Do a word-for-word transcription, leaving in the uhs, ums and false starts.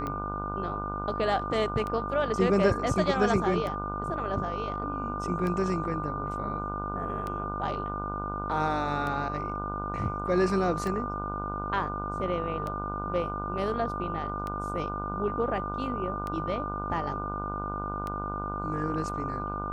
Sí. No. Ok, la, te, te compro el cincuenta, que es. Esa yo no me la sabía. Esa no me la sabía. cincuenta cincuenta, por favor. No, no, no, no. Baila. Ay. ¿Cuáles son las opciones? A. Cerebelo. B. Médula espinal. C. Bulbo raquídeo. Y D. Tálamo. Médula espinal.